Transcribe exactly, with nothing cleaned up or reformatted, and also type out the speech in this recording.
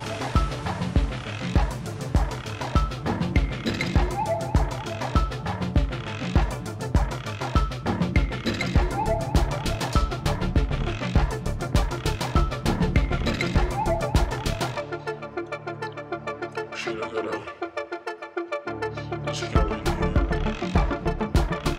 Shit, I gotta, let's go in here.